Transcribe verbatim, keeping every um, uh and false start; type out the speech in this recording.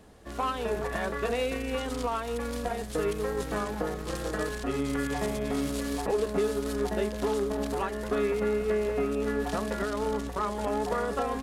Fine Anthony in line by a sail from over the sea. Oh, the hills they float like rain. Some girls from over the